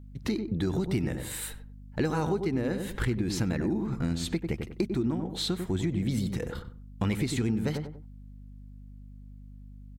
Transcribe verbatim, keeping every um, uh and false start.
de Roténeuf. Alors à Roténeuf, près de Saint-Malo, un spectacle étonnant s'offre aux yeux du visiteur. En effet, sur une vaste...